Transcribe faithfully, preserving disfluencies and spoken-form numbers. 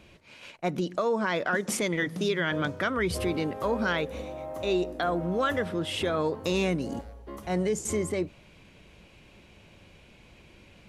At the Ojai Art Center Theater on Montgomery Street in Ojai, a, a wonderful show, Annie. And this is a